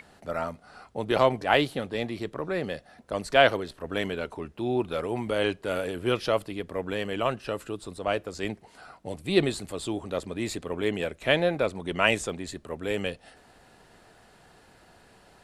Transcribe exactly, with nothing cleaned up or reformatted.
Raum. Und wir haben gleiche und ähnliche Probleme. Ganz gleich, ob es Probleme der Kultur, der Umwelt, der wirtschaftliche Probleme, Landschaftsschutz und so weiter sind. Und wir müssen versuchen, dass wir diese Probleme erkennen, dass wir gemeinsam diese Probleme